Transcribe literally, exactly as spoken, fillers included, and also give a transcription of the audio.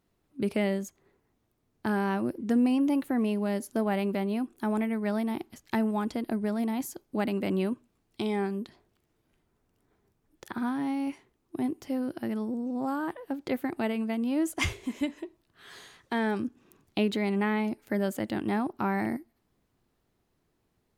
because uh, the main thing for me was the wedding venue. I wanted a really nice, I wanted a really nice wedding venue, and I went to a lot of different wedding venues. um, Adrian and I, for those that don't know, are